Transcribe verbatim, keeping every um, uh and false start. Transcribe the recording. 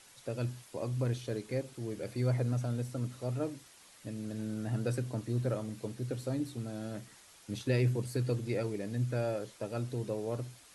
اشتغل في اكبر الشركات، ويبقى في واحد مثلا لسه متخرج من من هندسة كمبيوتر او من كمبيوتر ساينس، وما مش لاقي فرصتك دي قوي، لان انت اشتغلت ودورت